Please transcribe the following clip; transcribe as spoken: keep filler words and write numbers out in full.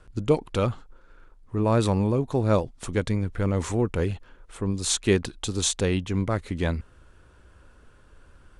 The Doctor relies on local help for getting the pianoforte from the skid to the stage and back again.